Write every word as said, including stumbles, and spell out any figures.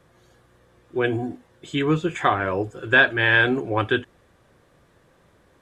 When he was a child, that man wanted